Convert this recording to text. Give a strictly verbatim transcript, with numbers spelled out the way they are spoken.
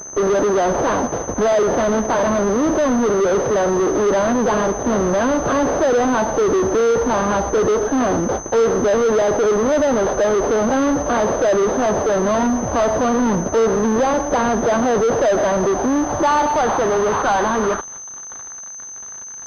riasat. رئیسان فرهنگی جمهوری اسلامی ایران در کنیا از سال هفتاد و دو تا هفتاد و پنج عضو هیئت علمی دانشگاه تهران از سال شصت و نه تا کنون عضویت در جهاد سازندگی در فاصله سالهای